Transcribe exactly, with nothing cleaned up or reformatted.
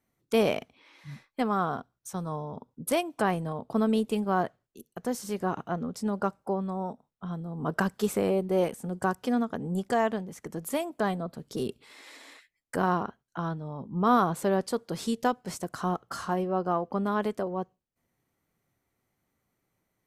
で、でまあその前回のこのミーティングは私たちがあのうちの学校のあの、まあ、楽器制でその楽器の中でにかいあるんですけど、前回の時があのまあそれはちょっとヒートアップしたか会話が行われて終わっ